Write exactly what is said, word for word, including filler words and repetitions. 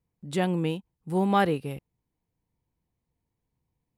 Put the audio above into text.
جنگ میں وہ مارے گئے۔